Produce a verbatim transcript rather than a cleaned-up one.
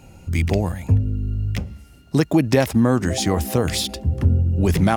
be boring. Liquid Death murders your thirst with Mountain